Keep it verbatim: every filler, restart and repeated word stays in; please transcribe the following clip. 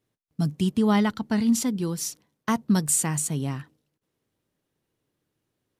magtitiwala ka pa rin sa Diyos at magsasaya.